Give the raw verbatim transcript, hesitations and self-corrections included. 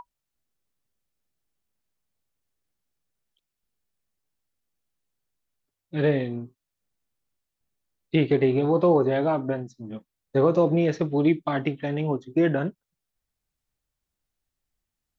अरे ठीक है ठीक है, वो तो हो जाएगा, आप डन समझो। देखो तो अपनी ऐसे पूरी पार्टी प्लानिंग हो चुकी है, डन।